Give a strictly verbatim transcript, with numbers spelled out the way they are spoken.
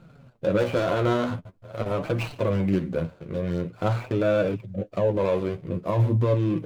يا باشا انا أنا ما بحبش الشطرنج جدا، من احلى الهوايات- اه والله العظيم من افضل